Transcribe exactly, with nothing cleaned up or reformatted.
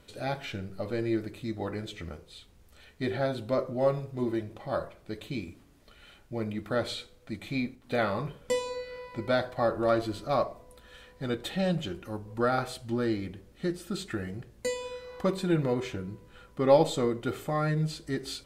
action of any of the keyboard instruments. It has but one moving part, the key. When you press the key down, the back part rises up, and a tangent or brass blade hits the string, puts it in motion, but also defines its